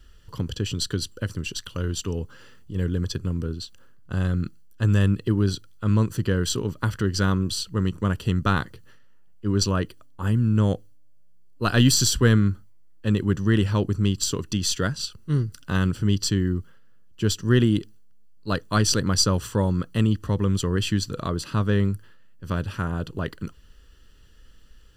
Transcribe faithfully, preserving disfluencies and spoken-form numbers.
competitions because everything was just closed or, you know, limited numbers. Um, and then it was a month ago, sort of after exams, when we when I came back, it was like, I'm not, like I used to swim and it would really help with me to sort of de-stress mm. and for me to just really like isolate myself from any problems or issues that I was having. If I'd had like an